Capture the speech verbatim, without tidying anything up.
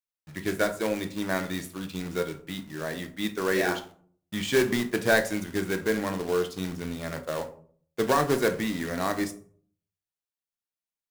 because that's the only team out of these three teams that has beat you, right? You've beat the Raiders. Yeah. You should beat the Texans because they've been one of the worst teams in the N F L. The Broncos have beat you, and obviously